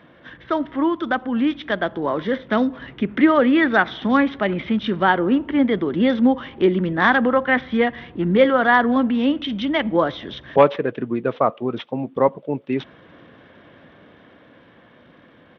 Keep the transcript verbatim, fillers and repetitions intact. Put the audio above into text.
são fruto da política da atual gestão, que prioriza ações para incentivar o empreendedorismo, eliminar a burocracia e melhorar o ambiente de negócios. Pode ser atribuída a fatores como o próprio contexto